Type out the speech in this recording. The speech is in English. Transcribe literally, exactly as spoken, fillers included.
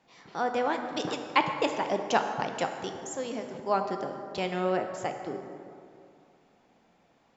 Oh, that one, it, it, I think there's like a job by job thing, so you have to go onto the general website to